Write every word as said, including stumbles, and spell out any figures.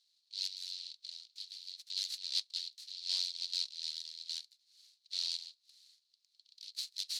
when you uh, do the installation or upgrade to Lion or your Mountain Lion. Um, it's, it's